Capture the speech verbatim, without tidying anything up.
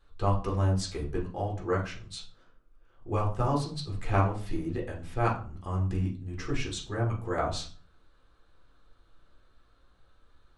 dot the landscape in all directions, while thousands of cattle feed and fatten on the nutritious gramma grass.